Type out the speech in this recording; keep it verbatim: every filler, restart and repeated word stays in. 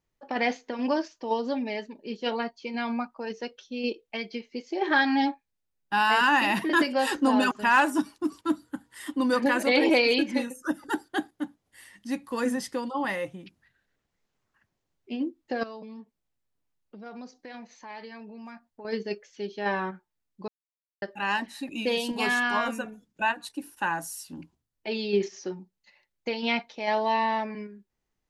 Parece tão gostoso mesmo. E gelatina é uma coisa que é difícil errar, né? É Ah, é. simples e No meu gostosa. caso, no meu caso eu preciso Errei. disso, de coisas que eu não erre. Então, vamos pensar em alguma coisa que seja Prática, isso, tenha gostosa, prática e fácil. isso, tem aquela.